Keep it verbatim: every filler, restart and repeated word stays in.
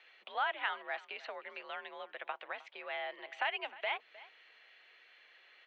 bloodhound rescue, so we're going to be learning a little bit about the rescue and an exciting event.